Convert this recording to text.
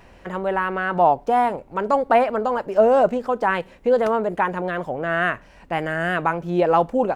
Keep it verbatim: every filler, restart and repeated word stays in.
ทำเวลามาบอกแจ้งมันต้องเป๊ะมันต้องอะไรเออพี่เข้าใจพี่เข้าใจว่ามันเป็นการทำงานของนาแต่นาบางทีเราพูดกับ